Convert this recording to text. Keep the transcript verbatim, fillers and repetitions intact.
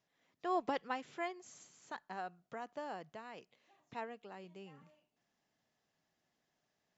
No, but my friend's son, uh, brother died paragliding.